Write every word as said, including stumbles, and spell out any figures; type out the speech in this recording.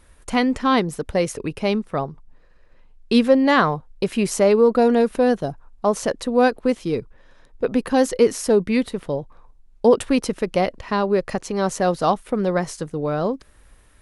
ten times the place that we came from. Even now, if you say we'll go no further, I'll set to work with you. But because it's so beautiful, ought we to forget how we're cutting ourselves off from the rest of the world?